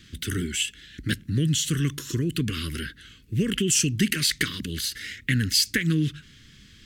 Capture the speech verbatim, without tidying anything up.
Het reus, met monsterlijk grote bladeren, wortels zo dik als kabels en een stengel